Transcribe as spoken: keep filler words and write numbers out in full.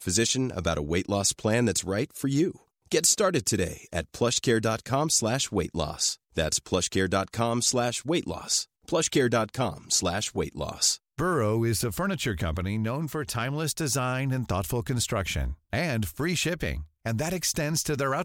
physician about a weight loss plan that's right for you. Get started today at plushcare.com slash weight loss. That's plushcare.com slash weight loss. plushcare.com slash weight loss. Burrow is a furniture company known for timeless design and thoughtful construction and free shipping. And that extends to their